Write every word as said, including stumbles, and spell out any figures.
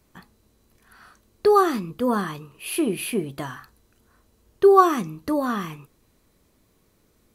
断断续续的，断断